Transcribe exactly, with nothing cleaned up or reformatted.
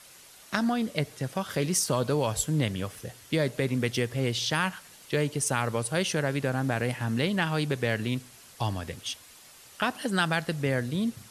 اما این اتفاق خیلی ساده و آسون نمیفته. بیایید بریم به جبهه شرق، جایی که سربازهای شوروی دارن برای حمله نهایی به برلین آماده میشن. قبل از نبرد برلین،